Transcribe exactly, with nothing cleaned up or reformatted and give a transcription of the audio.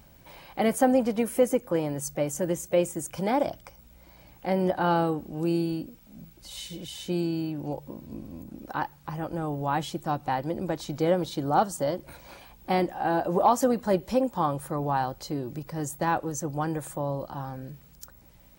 And it's something to do physically in the space, so this space is kinetic. And uh, we, she, she I, I don't know why she thought badminton, but she did. I mean, she loves it. And uh, also we played ping pong for a while too, because that was a wonderful, um,